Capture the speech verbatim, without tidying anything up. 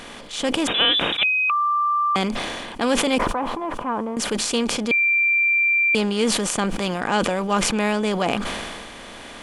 shook his head, and with an expression of countenance which seemed to be amused with something or other, walked merrily away.